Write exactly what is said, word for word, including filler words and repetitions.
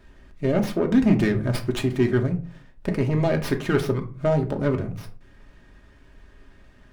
Yes, what did he do? Asked the chief eagerly, thinking he might secure some valuable evidence.